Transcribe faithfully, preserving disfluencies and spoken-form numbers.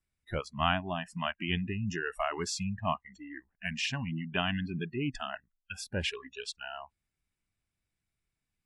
because my life might be in danger if I was seen talking to you and showing you diamonds in the daytime, especially just now.